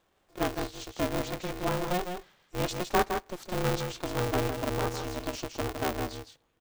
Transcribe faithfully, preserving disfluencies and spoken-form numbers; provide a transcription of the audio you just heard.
sprawdzać, czy były jakieś błędy. Jeśli tak, to w tym momencie przeszkadzamy do interpretacji, co to się przeprowadzić.